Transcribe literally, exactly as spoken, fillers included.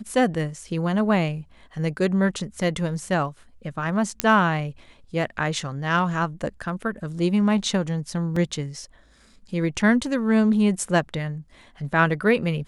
said this, he went away, and the good merchant said to himself, "If I must die, yet I shall now have the comfort of leaving my children some riches." He returned to the room he had slept in, and found a great many